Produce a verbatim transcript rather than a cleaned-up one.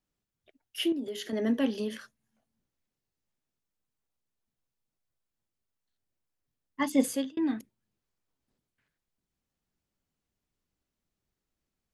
Aucune idée, je connais même pas le livre. Ah, c'est Céline.